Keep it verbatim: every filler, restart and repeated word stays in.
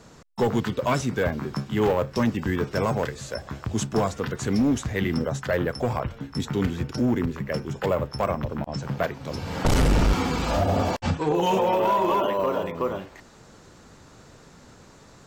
Kogutud asitõendid jõuavad tondipüüdjate laborisse, kus puhastatakse muust helimürast välja kohad, mis tundusid uurimise käigus olevat paranormaalset päritolu. Korralik, korralik, korralik.